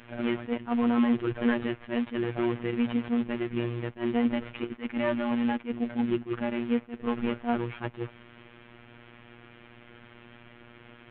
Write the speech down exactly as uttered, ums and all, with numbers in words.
Este abonamentul în acest fel, cele două servicii sunt pe deplin independente și se creează o relație cu publicul care este proprietarul acestora.